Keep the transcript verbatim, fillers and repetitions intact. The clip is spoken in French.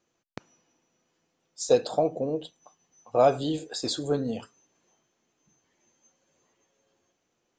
Cette rencontre ravive ses souvenirs.